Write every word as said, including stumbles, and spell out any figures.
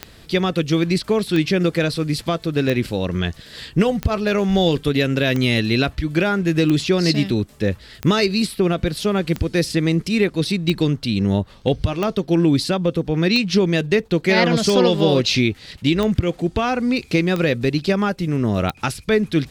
chiamato giovedì scorso dicendo che era soddisfatto delle riforme. Non parlerò molto di Andrea Agnelli, la più grande delusione sì. di tutte. Mai visto una persona che potesse mentire così di continuo. Ho parlato con lui sabato pomeriggio, mi ha detto che erano, erano solo, solo voci, voci, di non preoccuparmi, che mi avrebbe richiamato in un'ora. Ha spento il